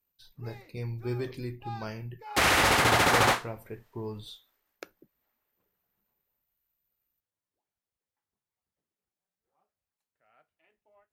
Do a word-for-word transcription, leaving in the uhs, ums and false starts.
that came vividly to mind in well-crafted prose.